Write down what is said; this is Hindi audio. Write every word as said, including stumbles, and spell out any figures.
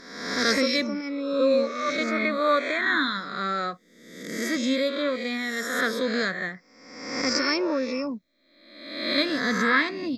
जैसे छोटे छोटे वो होते हैं ना, जैसे जीरे के होते हैं वैसे सरसों भी आता है। अजवाइन बोल रही हूँ? नहीं, अजवाइन नहीं,